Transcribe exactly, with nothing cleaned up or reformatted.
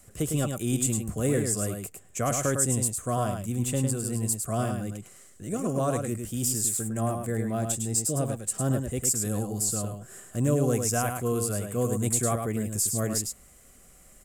picking up aging players like Josh Hart's in his prime, DiVincenzo's in his prime. Like they got a lot of good pieces for not very much, and they still have a ton of picks available. So I know like Zach Lowe's like, oh, the Knicks are operating like the smartest.